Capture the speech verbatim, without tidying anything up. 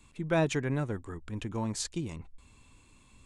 He badgered another group into going skiing.